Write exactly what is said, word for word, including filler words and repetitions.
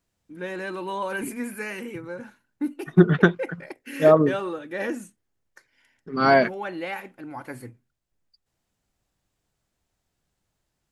لا اله الا الله، انا نسيت ازاي بقى. يلا. يلا جاهز. مين معاك. هو اللاعب المعتزل؟